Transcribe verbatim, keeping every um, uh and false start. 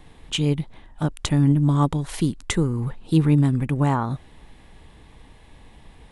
Jid, upturned marble feet too, he remembered well.